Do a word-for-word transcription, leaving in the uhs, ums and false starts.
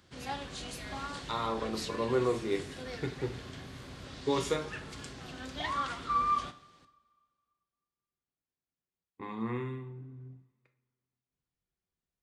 Ah, bueno, por lo menos diez. Cosa. Mm.